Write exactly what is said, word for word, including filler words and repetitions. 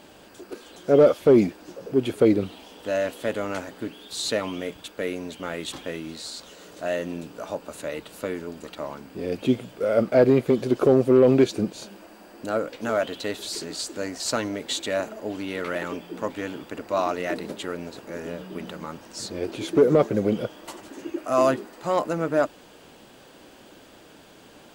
How about feed? What'd you feed them? They're fed on a good sound mix, beans, maize, peas, and hopper fed, food all the time. Yeah, do you um, add anything to the corn for the long distance? No, no additives. It's the same mixture all the year round. Probably a little bit of barley added during the uh, winter months. Yeah, do you split them up in the winter? I part them about